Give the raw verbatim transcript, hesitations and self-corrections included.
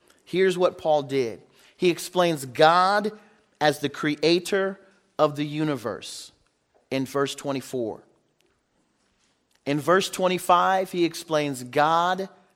Here's what Paul did. He explains God as the creator of the universe in verse twenty-four. In verse twenty-five, he explains God